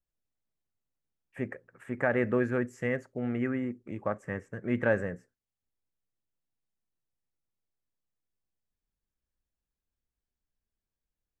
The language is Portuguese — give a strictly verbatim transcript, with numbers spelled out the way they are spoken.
Fica, ficaria dois mil e oitocentos com mil e quatrocentos, né? Mil e trezentos.